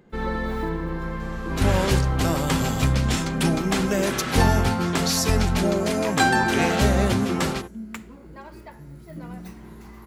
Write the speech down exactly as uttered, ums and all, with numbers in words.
Tunnetko sen kuuden?